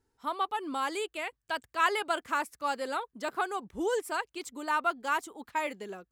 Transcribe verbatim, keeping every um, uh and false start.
हम अपन मालीकेँ तत्काले बर्खास्त कऽ देलहुँ जखन ओ भूलसँ किछु गुलाबक गाछ उखाड़ि देलक।